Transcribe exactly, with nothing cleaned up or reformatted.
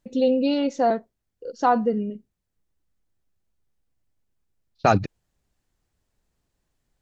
निकलेंगे सात सात दिन में। सात